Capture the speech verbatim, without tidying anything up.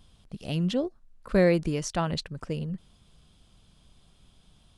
The angel? Queried the astonished Maclean.